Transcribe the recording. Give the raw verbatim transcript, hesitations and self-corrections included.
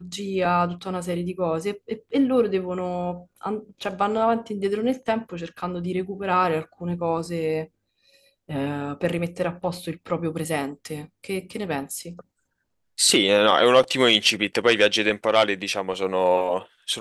tutta una serie di cose e, e loro devono, an- cioè vanno avanti e indietro nel tempo cercando di recuperare alcune cose eh, per rimettere a posto il proprio presente. Che, che ne pensi? Sì, eh, no, è un ottimo incipit. Poi i viaggi temporali, diciamo, sono, sono